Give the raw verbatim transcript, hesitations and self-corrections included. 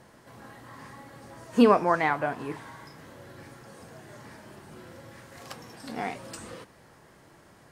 You want more now, don't you? Alright.